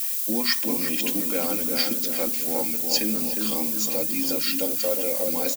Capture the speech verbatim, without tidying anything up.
Ursprünglich trug er eine Geschützplattform mit Zinnenkranz, da dieser Standseite am meisten